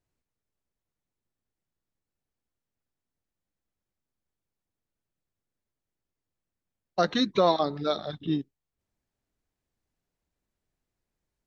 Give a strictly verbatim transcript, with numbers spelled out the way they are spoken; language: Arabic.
اكيد طبعا، لا اكيد.